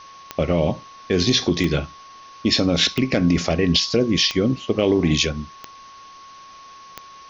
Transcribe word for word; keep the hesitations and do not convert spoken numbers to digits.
Però és discutida i se n'expliquen diferents tradicions sobre l'origen.